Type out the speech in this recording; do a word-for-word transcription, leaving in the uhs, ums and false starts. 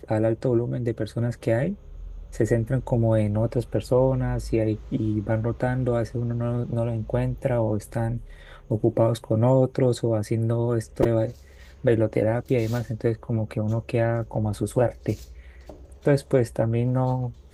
al alto volumen de personas que hay, se centran como en otras personas y, hay- y van rotando, a veces uno no, no lo encuentra o están ocupados con otros o haciendo esto de ba- bailoterapia y demás, entonces como que uno queda como a su suerte. Entonces pues también no.